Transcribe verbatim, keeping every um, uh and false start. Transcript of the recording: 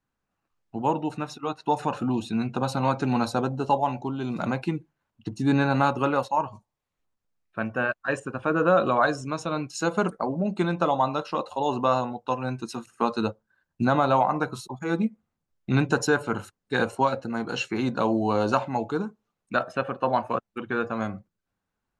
وبرضه في نفس الوقت توفر فلوس، ان انت مثلا وقت المناسبات ده طبعا كل الاماكن بتبتدي ان انها تغلي اسعارها. فانت عايز تتفادى ده، لو عايز مثلا تسافر، او ممكن انت لو ما عندكش وقت خلاص بقى مضطر ان انت تسافر في الوقت ده. انما لو عندك الصلاحيه دي ان انت تسافر في في وقت ما يبقاش في عيد او زحمه وكده، لا سافر طبعا في وقت غير كده تماما.